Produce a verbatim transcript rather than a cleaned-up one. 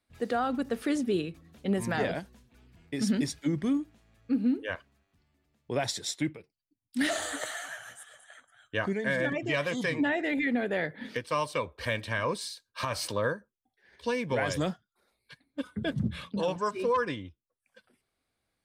The dog with the frisbee in his mouth. Yeah. Is mm-hmm. is Ubu? Mm-hmm. Yeah. Well, that's just stupid. Yeah. And neither, the other thing, neither here nor there. It's also Penthouse, Hustler, Playboy. Over forty.